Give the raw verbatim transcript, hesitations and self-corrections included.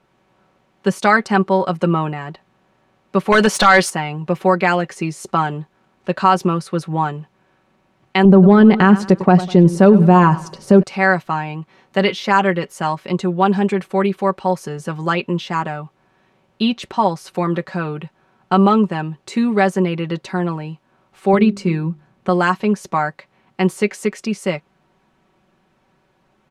The Star Temple of the Monad. Before the stars sang, before galaxies spun, the cosmos was one. And the one asked a question so vast, so terrifying, that it shattered itself into one hundred forty-four pulses of light and shadow. Each pulse formed a code. Among them, two resonated eternally, forty-two, the laughing spark, and six sixty-six.